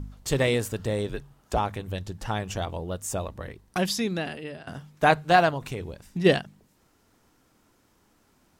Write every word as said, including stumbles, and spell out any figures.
today is the day that Doc invented time travel. Let's celebrate. I've seen that, yeah. That that I'm okay with. Yeah.